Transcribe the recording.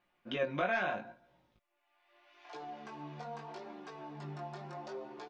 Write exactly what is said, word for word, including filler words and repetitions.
Bagian barat.